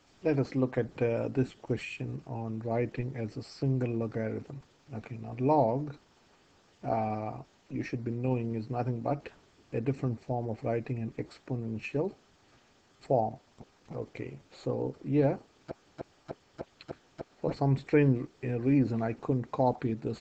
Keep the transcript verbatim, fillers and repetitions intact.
Let us look at uh, this question on writing as a single logarithm. Okay, now log, uh, you should be knowing, is nothing but a different form of writing an exponential form. Okay, so yeah, for some strange reason I couldn't copy this